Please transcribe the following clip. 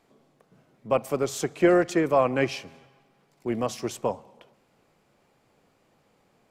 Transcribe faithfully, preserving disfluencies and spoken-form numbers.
But for the security of our nation, we must respond.